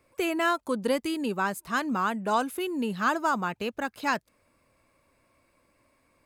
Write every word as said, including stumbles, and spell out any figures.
તેના કુદરતી નિવાસસ્થાનમાં ડોલ્ફિન નિહાળવા માટે પ્રખ્યાત.